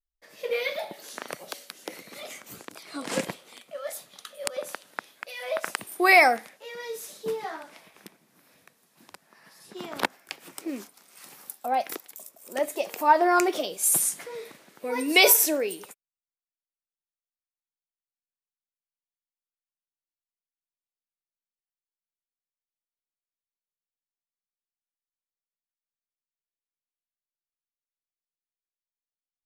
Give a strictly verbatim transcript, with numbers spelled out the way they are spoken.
It did. It was, it was, it was. Where? It was here. Here. Hmm. All right, let's get farther on the case. For What's mystery. That?